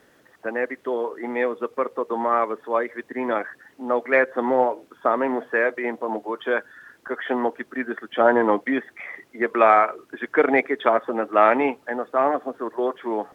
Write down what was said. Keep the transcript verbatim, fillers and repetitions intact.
da ne bi to imel zaprto doma v svojih vitrinah na ogled samo samemu sebi in pa mogoče kakšnemu, ki pride slučajno na obisk, je bila že kar nekaj časa na dlani. Enostavno sem se odločil,